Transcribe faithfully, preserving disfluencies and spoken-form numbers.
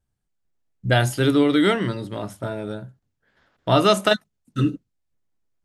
Dersleri de orada görmüyorsunuz mu hastanede? Bazı hastane